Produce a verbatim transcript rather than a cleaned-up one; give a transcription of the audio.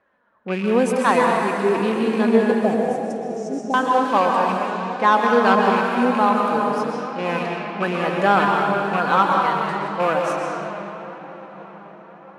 When he was tired, he threw evenings under the bed, sat down the cauldron, gobbled it up in a few mouthfuls, and, when he had done, went off again to the forest.